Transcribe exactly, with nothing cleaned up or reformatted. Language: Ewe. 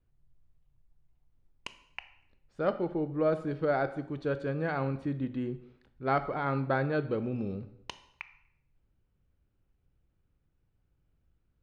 Seƒoƒoblɔ si ƒe atikutsetse nye aŋutiɖiɖi la ƒe aŋgba nye gbemumu.